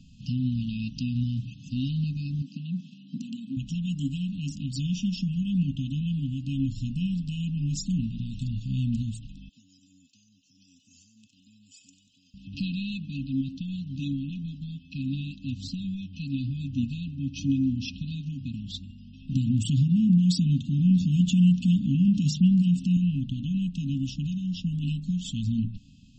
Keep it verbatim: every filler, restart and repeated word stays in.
حمایت موفق نگاه میکنیم مطلب دیگر از افزایش شمار معتادان مواد مخدر در بیمارستان برایتان خواهیم گفت. کره بدمتا دیوانه بابا کره افسر و کره های دیگر با چنین مشکلی رو بروزند. در مصاحبه با صنعتکاران خواهید شنید که آنان تصمیم گرفتند معتادان تداوی شده را شامل کار سازند.